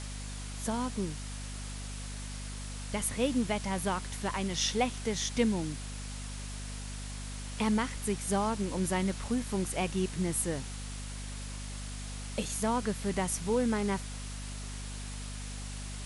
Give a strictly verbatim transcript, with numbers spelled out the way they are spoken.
Sorgen. Das Regenwetter sorgt für eine schlechte Stimmung. Er macht sich Sorgen um seine Prüfungsergebnisse. Ich sorge für das Wohl meiner